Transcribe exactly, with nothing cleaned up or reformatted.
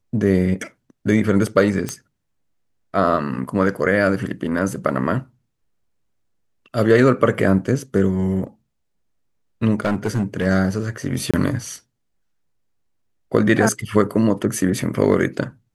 de, de diferentes países, am, como de Corea, de Filipinas, de Panamá. Había ido al parque antes, pero nunca antes entré a esas exhibiciones. ¿Cuál dirías que fue como tu exhibición favorita?